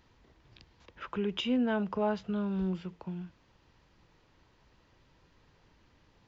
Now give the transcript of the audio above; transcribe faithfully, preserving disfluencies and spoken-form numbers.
включи нам классную музыку